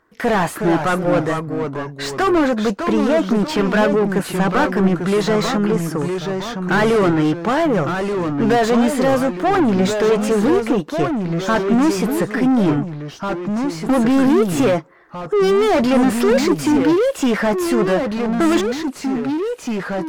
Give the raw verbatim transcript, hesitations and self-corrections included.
Красная погода. погода. Что может быть Что приятнее, может чем прогулка с собаками в ближайшем лесу? Алена и Павел Алена даже и не сразу поняли, что эти выкрики относятся к ним. Уберите! Немедленно, слышите, уберите их отсюда! Вы...